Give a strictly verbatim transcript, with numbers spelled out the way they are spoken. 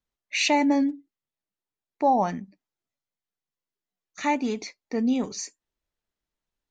Simon Bourne headed the news.